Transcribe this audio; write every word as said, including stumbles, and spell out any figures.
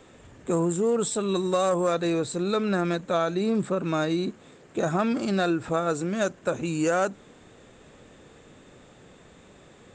कि हुजूर सल्लल्लाहु अलैहि वसल्लम ने हमें तालीम फरमाई कि हम इन अल्फाज में अत्तहियात